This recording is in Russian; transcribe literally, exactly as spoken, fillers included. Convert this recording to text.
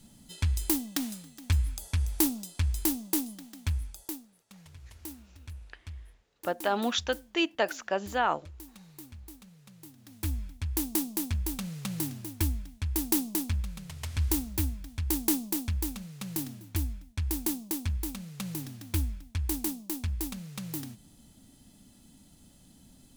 Потому что ты так сказал.